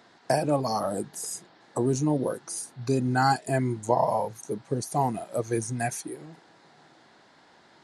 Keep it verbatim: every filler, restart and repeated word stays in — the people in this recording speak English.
Adelard's original works did not involve the persona of his nephew.